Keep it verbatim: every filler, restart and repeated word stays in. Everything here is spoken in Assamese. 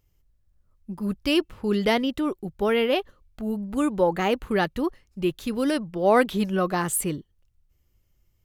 গোটেই ফুলদানিটোৰ ওপৰেৰে পোকবোৰ বগাই ফুৰাটো দেখিবলৈ বৰ ঘিণ লগা আছিল।